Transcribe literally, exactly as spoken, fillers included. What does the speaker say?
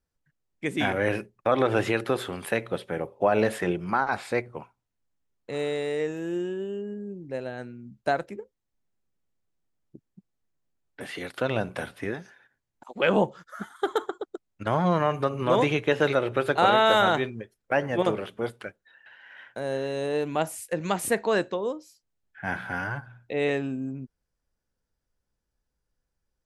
¿Qué A sigue? ver, todos los desiertos son secos, pero ¿cuál es el más seco? El de la Antártida. ¿Desierto en la Antártida? ¡A huevo! No, no, no, no ¿No? dije que esa es la respuesta correcta, más Ah, bien me extraña tu bueno, respuesta. eh, más, el más seco de todos. Ajá. El